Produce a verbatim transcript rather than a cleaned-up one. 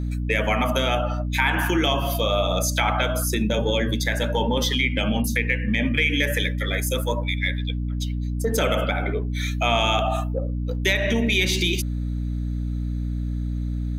They are one of the handful of uh, startups in the world which has a commercially demonstrated membraneless electrolyzer for green hydrogen production. So it's out of Bangalore. Uh, there are two PhDs.